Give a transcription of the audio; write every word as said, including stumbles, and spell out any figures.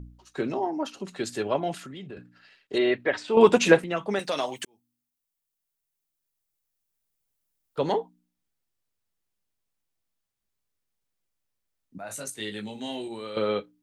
Je trouve que non, moi je trouve que c'était vraiment fluide. Et perso, toi tu l'as fini en combien de temps Naruto? Comment? Bah ça c'était les moments où, heu